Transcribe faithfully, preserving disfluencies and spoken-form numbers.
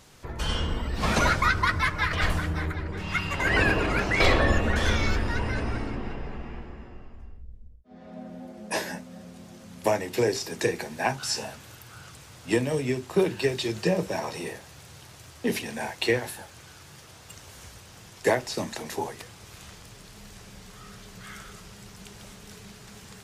Funny place to take a nap, son. You know you could get your death out here if you're not careful. Got something for you.